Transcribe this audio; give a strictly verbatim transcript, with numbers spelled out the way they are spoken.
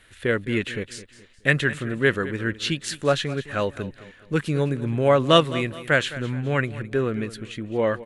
Fair Beatrix entered from the river with her cheeks flushing with health, and looking only the more lovely and fresh for the mourning habiliments which she wore.